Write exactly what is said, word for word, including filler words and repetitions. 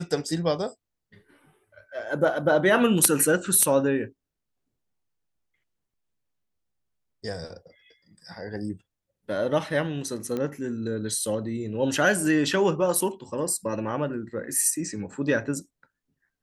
التمثيل بعدها؟ بقى, بقى بيعمل مسلسلات في السعودية. يا حاجة غريبة. بقى راح يعمل مسلسلات لل... للسعوديين. هو مش عايز يشوه بقى صورته خلاص بعد ما عمل الرئيس السيسي، المفروض يعتزل.